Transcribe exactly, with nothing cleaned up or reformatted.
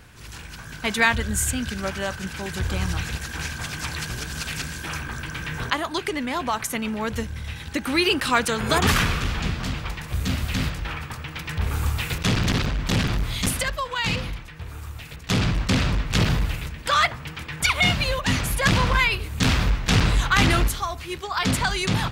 I drowned it in the sink and wrote it up in folder Gamma. I don't look in the mailbox anymore. The, the greeting cards are letters. Step away! God damn you! Step away! I know tall people, I tell you...